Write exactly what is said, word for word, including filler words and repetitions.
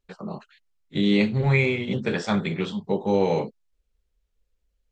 ¿no? Y es muy interesante, incluso un poco